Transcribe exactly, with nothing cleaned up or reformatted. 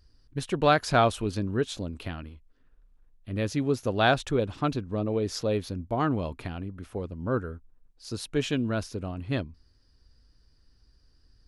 Mister Black's house was in Richland County, and as he was the last who had hunted runaway slaves in Barnwell County before the murder, suspicion rested on him.